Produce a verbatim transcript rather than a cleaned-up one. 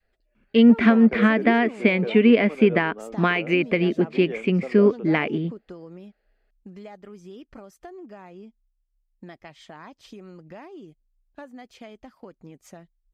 ꯏꯪꯊꯝ ꯊꯥꯗ ꯁꯦꯟꯆꯨꯔꯤ ꯑꯁꯤꯗ ꯃꯥꯏꯒ꯭ꯔꯦꯇꯔꯤ ꯎꯆꯦꯛꯁꯤꯡꯁꯨ ꯂꯥꯛꯏ꯫ Для друзей просто Нгаи. На кошачьем Нгаи означает охотница.